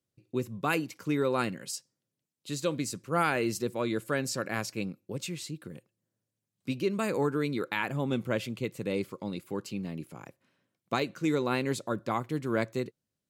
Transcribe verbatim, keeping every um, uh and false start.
with Bite clear aligners. Just don't be surprised if all your friends start asking, what's your secret? Begin by ordering your at-home impression kit today for only fourteen ninety-five dollars. Bite clear aligners are doctor-directed